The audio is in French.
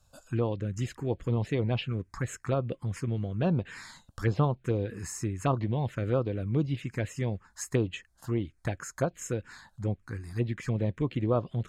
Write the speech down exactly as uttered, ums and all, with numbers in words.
lors d'un discours prononcé au National Press Club en ce moment même, présente ses arguments en faveur de la modification Stage trois Tax Cuts, donc les réductions d'impôts qui doivent entraîner